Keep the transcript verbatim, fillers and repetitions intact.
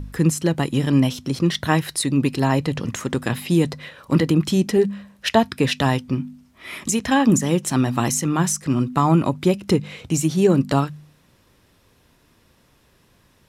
Künstler bei ihren nächtlichen Streifzügen begleitet und fotografiert unter dem Titel »Stadtgestalten«. Sie tragen seltsame weiße Masken und bauen Objekte, die sie hier und dort